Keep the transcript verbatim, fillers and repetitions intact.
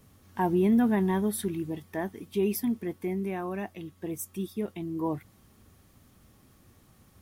Habiendo ganado su libertad, Jason pretende ahora el prestigio en Gor.